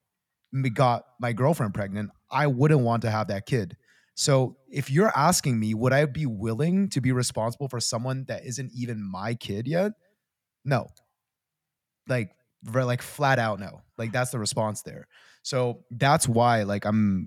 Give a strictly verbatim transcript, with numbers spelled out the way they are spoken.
got my girlfriend pregnant, I wouldn't want to have that kid. So if you're asking me, would I be willing to be responsible for someone that isn't even my kid yet? No. Like, like flat out no. Like that's the response there. So that's why like I'm